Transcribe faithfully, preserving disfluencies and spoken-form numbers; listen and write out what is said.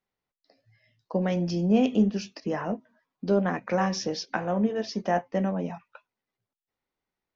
Com a enginyer industrial donà classes a la Universitat de Nova York.